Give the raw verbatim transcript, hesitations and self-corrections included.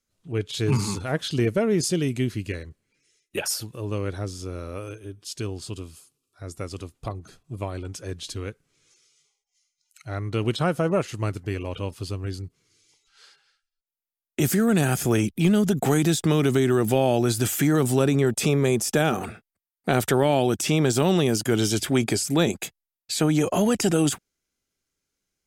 which is mm-hmm. actually a very silly, goofy game. Yes, although it has uh, it still sort of has that sort of punk violent edge to it, and uh, which Hi-Fi Rush reminded me a lot of for some reason. If you're an athlete, you know the greatest motivator of all is the fear of letting your teammates down. After all, a team is only as good as its weakest link, so you owe it to those